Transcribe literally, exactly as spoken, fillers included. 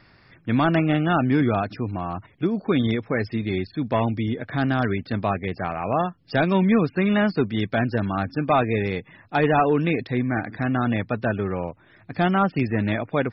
မြန်မာနိုင်ငံကမြို့ရွာအချို့မှာလူ့အခွင့်အရေးအဖွဲ့အစည်းတွေစုပေါင်းပြီးအခမ်းအနားတွေကျင်းပခဲ့ကြတာပါ။ရန်ကုန်မြို့စိမ်းလန်းဆိုပြေပန်းခြံမှာကျင်းပခဲ့တဲ့ အိုင်ဒါအိုနေ့အထိမ်းအမှတ်အခမ်းအနားနဲ့ပတ်သက်လို့တော့အခမ်းအနားစီစဉ်တဲ့အဖွဲ့တ